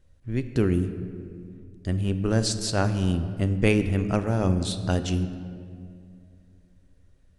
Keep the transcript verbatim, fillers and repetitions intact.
victory. Then he blessed Sahim and bade him arouse Ajib.